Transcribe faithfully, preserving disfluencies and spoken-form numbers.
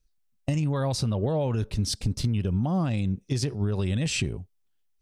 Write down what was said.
anywhere else in the world it can continue to mine, is it really an issue?